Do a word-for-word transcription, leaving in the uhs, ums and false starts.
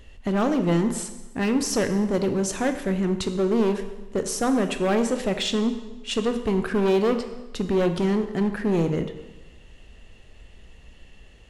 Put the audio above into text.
At all events, I am certain that it was hard for him to believe that so much wise affection should have been created to be again uncreated.